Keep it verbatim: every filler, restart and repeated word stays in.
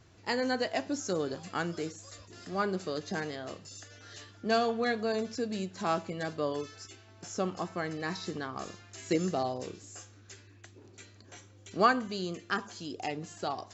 and another episode on this wonderful channel. Now we're going to be talking about some of our national symbols. One being ackee and salt.